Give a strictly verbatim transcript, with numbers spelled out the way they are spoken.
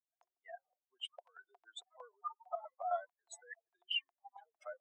Yeah. Which part? There's a part where the codified is the issue between five